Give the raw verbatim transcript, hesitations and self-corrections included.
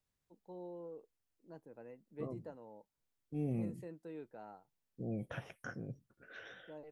こう、なんていうのかね、ベジータの変遷というか、うん、うん、確かに。が